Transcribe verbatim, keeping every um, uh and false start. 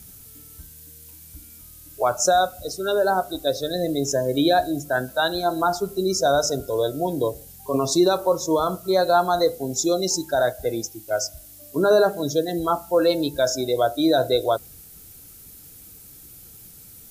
WhatsApp es una de las aplicaciones de mensajería instantánea más utilizadas en todo el mundo, conocida por su amplia gama de funciones y características. Una de las funciones más polémicas y debatidas de WhatsApp